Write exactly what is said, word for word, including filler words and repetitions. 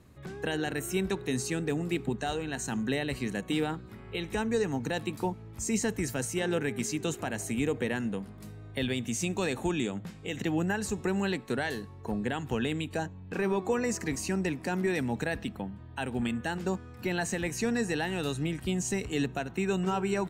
Tras la reciente obtención de un diputado en la Asamblea Legislativa, el Cambio Democrático sí satisfacía los requisitos para seguir operando. El veinticinco de julio, el Tribunal Supremo Electoral, con gran polémica, revocó la inscripción del Cambio Democrático, argumentando que en las elecciones del año dos mil quince el partido no había